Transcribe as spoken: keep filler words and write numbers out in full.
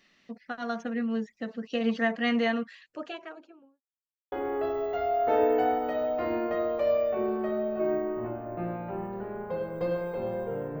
Falar sobre música, porque a gente vai aprendendo porque acaba que mu